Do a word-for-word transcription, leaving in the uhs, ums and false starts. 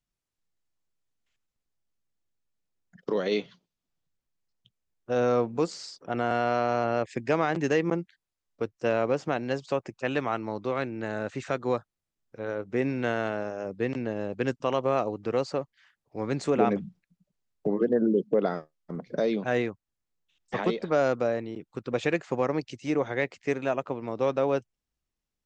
مشروع ايه؟ أه بص انا في الجامعه عندي دايما كنت آه، بسمع الناس بتقعد تتكلم عن موضوع ان آه، في فجوه آه، بين آه، بين آه، بين الطلبه او الدراسه وما بين سوق العمل. وبين وبين اللي في العمل. ايوه، ايوه. دي فكنت ب... حقيقة. ب... يعني كنت بشارك في برامج كتير وحاجات كتير ليها علاقه بالموضوع دوت.